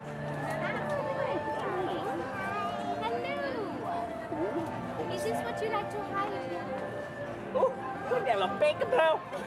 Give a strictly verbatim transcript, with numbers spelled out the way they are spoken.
Is this what you like to hide? Oh, con đang làm bé cấp theo.